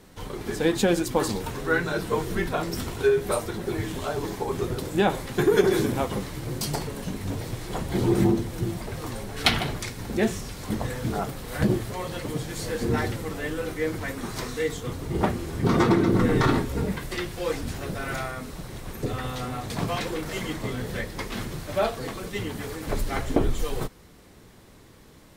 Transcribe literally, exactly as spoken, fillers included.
Okay. So it shows it's possible. Very nice. Well, three times uh, faster compilation. I look forward to that. Yeah. How come? Yes? Uh, right before the process slide for the L L V M finding foundation, you have three points that are uh, about continuity effect, about the continuity of infrastructure and so on.